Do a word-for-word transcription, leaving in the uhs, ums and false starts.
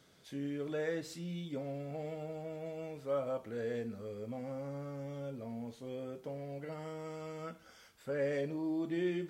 Sur les sillons à pleine main, lance ton grain, fais-nous du